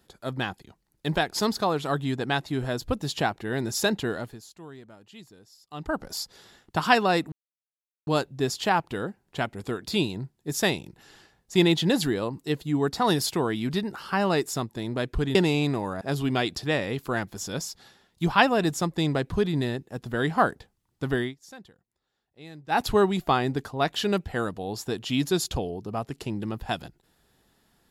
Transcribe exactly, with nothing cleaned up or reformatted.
of Matthew. In fact, some scholars argue that Matthew has put this chapter in the center of his story about Jesus on purpose, to highlight what this chapter, chapter thirteen, is saying. See, in ancient Israel, if you were telling a story, you didn't highlight something by putting it in, or as we might today, for emphasis. You highlighted something by putting it at the very heart, the very center. And that's where we find the collection of parables that Jesus told about the kingdom of heaven.